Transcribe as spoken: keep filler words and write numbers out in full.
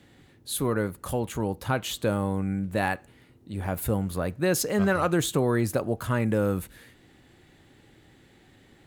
sort of cultural touchstone that you have films like this, and uh-huh. then other stories that will kind of